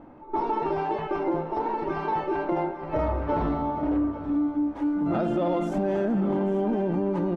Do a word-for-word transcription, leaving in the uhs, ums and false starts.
از آسمون